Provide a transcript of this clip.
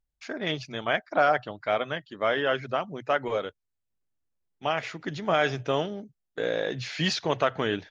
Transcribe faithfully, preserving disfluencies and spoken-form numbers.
Diferente, Neymar é craque, é um cara, né, que vai ajudar muito agora. Machuca demais, então é difícil contar com ele.